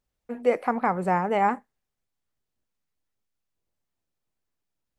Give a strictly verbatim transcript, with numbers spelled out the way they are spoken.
Tiện tham khảo giá rồi á?